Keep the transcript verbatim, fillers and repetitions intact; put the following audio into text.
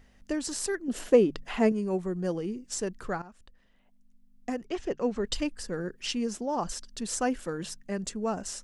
"There's a certain fate hanging over Milly," said Kraft, "and if it overtakes her, she is lost to Cyphers and to us.